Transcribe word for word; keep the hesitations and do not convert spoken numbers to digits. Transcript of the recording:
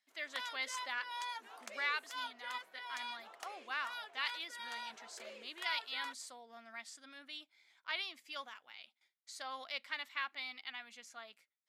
If there's a twist that grabs me enough that I'm like, oh wow, that is really interesting. Maybe I am sold on the rest of the movie. I didn't feel that way. So it kind of happened and I was just like,